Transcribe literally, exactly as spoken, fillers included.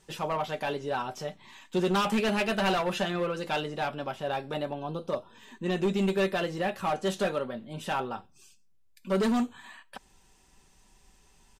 সবার বাসায় কালিজিরা আছে, যদি না থেকে থাকে তাহলে অবশ্যই আমি বলবো যে কালিজিরা আপনি বাসায় রাখবেন এবং অন্তত দিনে দুই তিনটি করে কালিজিরা খাওয়ার চেষ্টা করবেন ইনশাআল্লাহ। তো দেখুন